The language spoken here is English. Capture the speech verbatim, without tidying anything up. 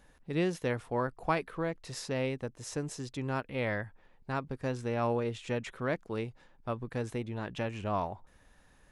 It is, therefore, quite correct to say that the senses do not err, not because they always judge correctly, but because they do not judge at all.